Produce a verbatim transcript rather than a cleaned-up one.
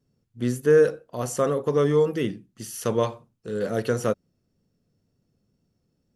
Bizde hastane o kadar yoğun değil. Biz sabah e, erken saat